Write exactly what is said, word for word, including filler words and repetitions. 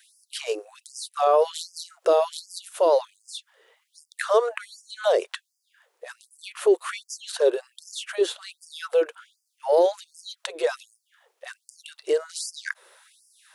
king with his thousands and thousands of followers had come during the night, and the beautiful creatures had industriously gathered all they had together and put it in the sack.